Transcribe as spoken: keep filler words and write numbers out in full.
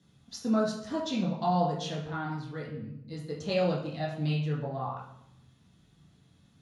It's the most touching of all that Chopin has written is the tale of the F major ballade.